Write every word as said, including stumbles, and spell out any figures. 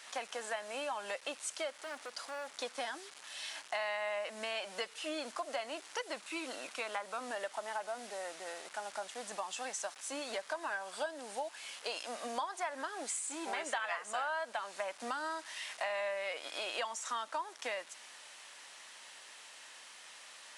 quelques années, on l'a étiqueté un peu trop quétaine. Euh, mais depuis une couple d'années, peut-être depuis que l'album, le premier album de, de Quand le Country dit bonjour est sorti, il y a comme un renouveau. Et mondialement aussi, oui, même dans vrai, la ça. mode, dans le vêtement. Euh, et, et on se rend compte que